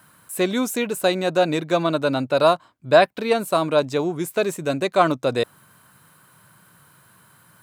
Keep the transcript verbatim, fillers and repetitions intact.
Seleucid ಸೈನ್ಯದ ನಿರ್ಗಮನದ ನಂತರ ಬ್ಯಾಕ್ಟ್ರಿಯನ್ ಸಾಮ್ರಾಜ್ಯವು ವಿಸ್ತರಿಸಿದಂತೆ ಕಾಣುತ್ತದೆ.